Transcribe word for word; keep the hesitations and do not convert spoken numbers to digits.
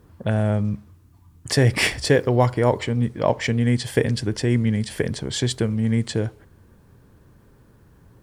um, take take the wacky option. Option. You need to fit into the team. You need to fit into a system. You need to